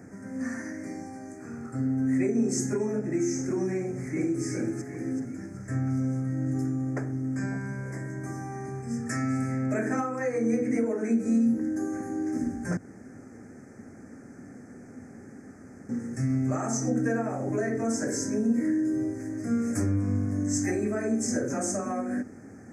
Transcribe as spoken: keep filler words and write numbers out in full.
Chvění strun, když struny chvějí se. Prchávají někdy od lidí, lásku, která oblékla se v smích, skrývajíc se v řasách